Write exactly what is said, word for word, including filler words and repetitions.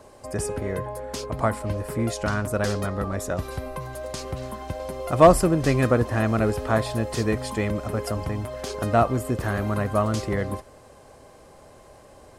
disappeared, apart from the few strands that I remember myself. I've also been thinking about a time when I was passionate to the extreme about something, and that was the time when I volunteered with